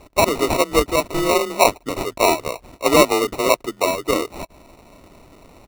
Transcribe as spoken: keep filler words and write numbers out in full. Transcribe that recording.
Others are subject of their own hostile power, a level interrupted by death.